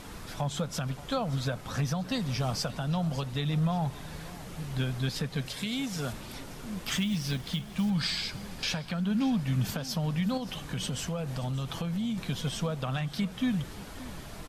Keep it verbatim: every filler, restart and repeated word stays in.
François de Saint-Victor vous a présenté déjà un certain nombre d'éléments de, de cette crise, crise qui touche chacun de nous d'une façon ou d'une autre, que ce soit dans notre vie, que ce soit dans l'inquiétude